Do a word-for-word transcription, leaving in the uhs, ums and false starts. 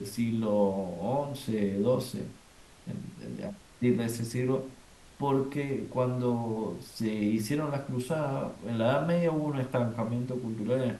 siglo once, doce, en- en- a partir de ese siglo, porque cuando se hicieron las cruzadas, en la Edad Media hubo un estancamiento cultural